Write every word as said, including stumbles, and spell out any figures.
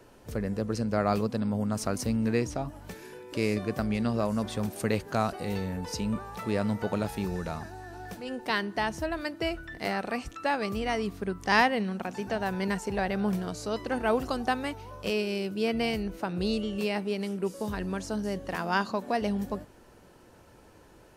Diferente de presentar algo, tenemos una salsa inglesa que, que también nos da una opción fresca eh, sin cuidando un poco la figura. Me encanta, solamente eh, resta venir a disfrutar en un ratito, también así lo haremos nosotros. Raúl, contame, eh, vienen familias, vienen grupos, almuerzos de trabajo, ¿cuál es un poco?